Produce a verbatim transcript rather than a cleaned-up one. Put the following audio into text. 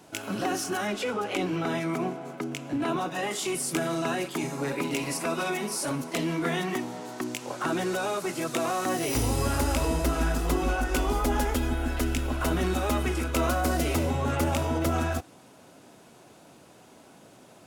Last night you were in my room, and now my bedsheets smell like you. Every day discovering something brand new. Well, I'm in love with your body. Ooh, ah, ooh, ah, ooh, ah, ooh, ah. Well, I'm in love with your body. Ooh, ah, ooh, ah.